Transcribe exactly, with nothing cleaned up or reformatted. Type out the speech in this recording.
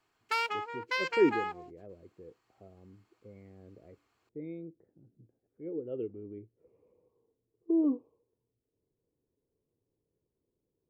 which is a pretty good movie. I liked it. Um, and I think, I forget what other movie.